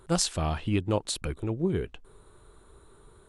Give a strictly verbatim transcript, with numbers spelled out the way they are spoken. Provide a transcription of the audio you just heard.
Thus far he had not spoken a word.